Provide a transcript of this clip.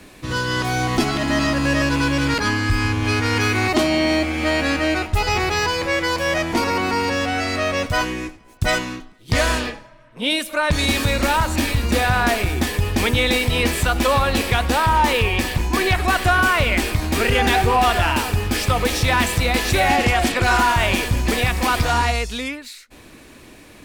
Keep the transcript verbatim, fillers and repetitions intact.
Неисправимый разгильдяй, мне лениться только дай. Мне хватает время года, чтобы счастье через край. Мне хватает лишь